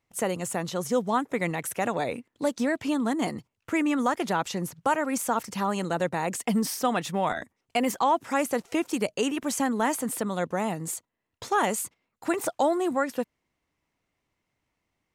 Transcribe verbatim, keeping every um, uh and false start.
Setting essentials you'll want for your next getaway, like European linen, premium luggage options, buttery soft Italian leather bags, and so much more. And is all priced at fifty to eighty percent less than similar brands. Plus, Quince only works with